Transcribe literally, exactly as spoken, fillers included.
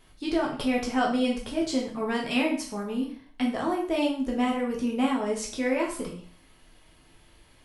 You don't care to help me in the kitchen or run errands for me, and the only thing the matter with you now is curiosity."